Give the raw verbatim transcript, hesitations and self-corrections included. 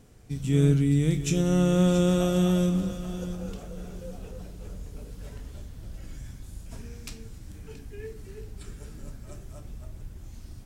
گریه کرد